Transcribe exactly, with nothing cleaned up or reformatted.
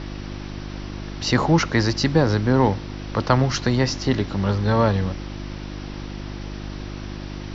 Психушкой за тебя заберу, потому что я с телеком разговариваю.